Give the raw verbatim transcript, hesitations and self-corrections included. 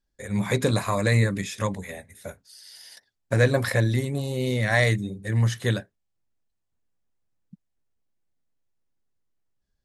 المحيط اللي حواليا بيشربوا يعني ف... فده اللي مخليني عادي. إيه المشكلة؟